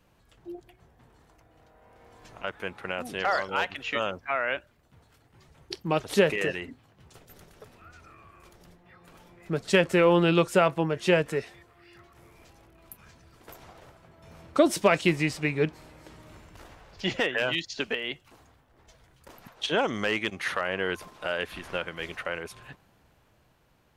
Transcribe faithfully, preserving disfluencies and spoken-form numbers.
I've been pronouncing it wrong. I can shoot the turret. Machete. Machete only looks out for Machete. Cold Spy Kids used to be good. Yeah, it yeah. used to be. Do you know Megan Trainor is, uh, if you know who Megan Trainor is,